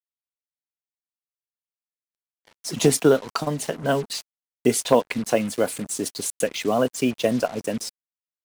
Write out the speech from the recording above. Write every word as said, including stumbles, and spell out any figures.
So just a little content note. This talk contains references to sexuality, gender identity,